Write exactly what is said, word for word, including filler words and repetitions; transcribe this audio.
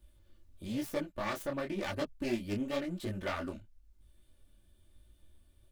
ஈசன் பாசமடி அகப்பே எங்கனெஞ் சென்றாலும்